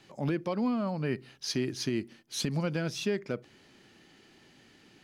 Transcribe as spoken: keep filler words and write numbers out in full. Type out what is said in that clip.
On n'est pas loin, on est, c'est, c'est, c'est moins d'un siècle.